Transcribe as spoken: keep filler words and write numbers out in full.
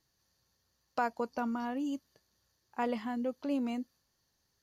Paco Tamarit, Alejandro Climent.